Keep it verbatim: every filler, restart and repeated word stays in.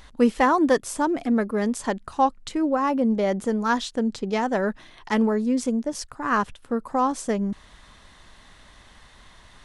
We found that some immigrants had caulked two wagon beds and lashed them together and were using this craft for crossing.